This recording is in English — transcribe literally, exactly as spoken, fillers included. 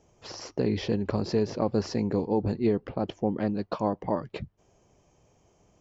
Station consists of a single open-air platform and a car park.